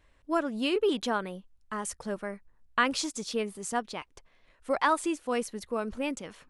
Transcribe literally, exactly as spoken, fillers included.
"What'll you be, Johnny?" asked Clover, anxious to change the subject, for Elsie's voice was growing plaintive.